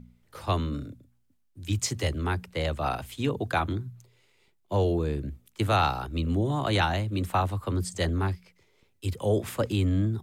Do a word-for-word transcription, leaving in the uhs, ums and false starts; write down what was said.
kom vi til Danmark, da jeg var fire år gammel. Og øh, det var min mor og jeg. Min far var kommet til Danmark et år forinden,